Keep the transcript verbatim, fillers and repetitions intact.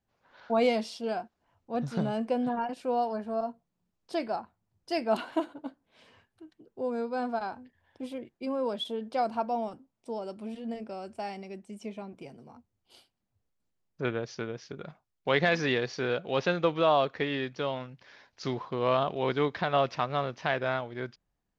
我也是，我只能跟他说，我说这个这个，我没有办法，就是因为我是叫他帮我做的，不是那个在那个机器上点的嘛。是的，是的，是的。我一开始也是，我甚至都不知道可以这种组合，我就看到墙上的菜单，我就